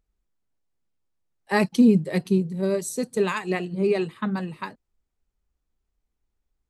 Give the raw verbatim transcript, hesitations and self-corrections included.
اكيد اكيد، هو الست العاقله اللي هي الحمل